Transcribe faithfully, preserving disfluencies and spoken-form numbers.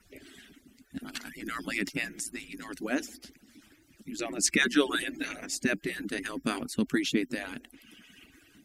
Uh, he normally attends the Northwest. He was on the schedule and uh, stepped in to help out, so appreciate that.